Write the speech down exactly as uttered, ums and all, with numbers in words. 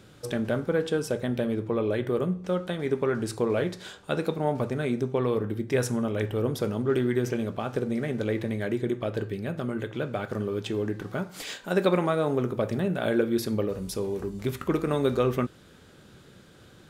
First time temperature, second time இது போல் light வரும், third time இது போல் டிஸ்கோ லைட்ஸ், அதுக்கப்புறமா பார்த்தீங்கன்னா இது போல் ஒரு வித்தியாசமான லைட் வரும். ஸோ நம்மளுடைய வீடியோஸில் நீங்கள் பார்த்துருந்தீங்கன்னா இந்த லைட்டை நீங்கள் அடிக்கடி பார்த்துருப்பீங்க, தமிழ் டெக்கில் பேக்ரவுண்டில் வச்சு ஓடிட்டுருப்பேன். அதுக்கப்புறமாக உங்களுக்கு பார்த்தீங்கன்னா இந்த ஐ லவ் யூ சிம்பிள் வரும். ஸோ ஒரு கிஃப்ட் கொடுக்கணும் உங்கள் கேர்ள் ஃப்ரெண்ட்